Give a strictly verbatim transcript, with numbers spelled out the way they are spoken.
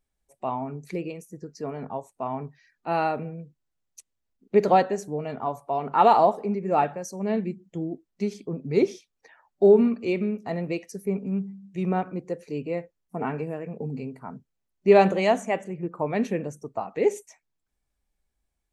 aufbauen, Pflegeinstitutionen aufbauen, ähm, betreutes Wohnen aufbauen, aber auch Individualpersonen wie du, dich und mich, um eben einen Weg zu finden, wie man mit der Pflege von Angehörigen umgehen kann. Lieber Andreas, herzlich willkommen. Schön, dass du da bist.